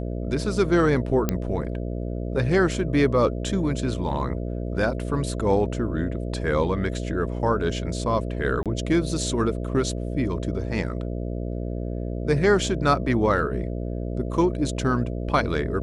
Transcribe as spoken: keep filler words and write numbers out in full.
This is a very important point. The hair should be about two inches long, that from skull to root of tail a mixture of hardish and soft hair which gives a sort of crisp feel to the hand. The hair should not be wiry. The coat is termed pile or